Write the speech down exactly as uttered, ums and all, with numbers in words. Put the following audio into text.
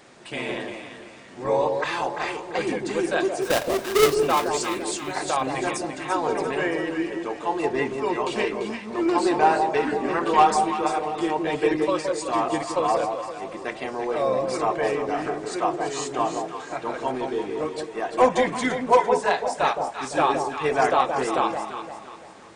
can roll. Ow, ow, hey, dude, what's that? What's that? Stop it. Stop it. You got some talent, man. Don't call me a baby, okay? Don't call me a bad baby. You remember last week I had a baby? Stop. Get close up. Hey, get that camera away. Stop it. Stop. Stop. Don't call me a baby. Yeah. Oh, dude, dude, what was that? Stop. Stop. Stop. Stop. Stop.